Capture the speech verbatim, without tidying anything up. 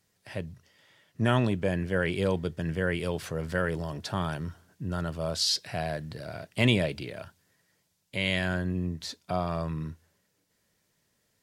had not only been very ill, but been very ill for a very long time. None of us had uh, any idea. And um,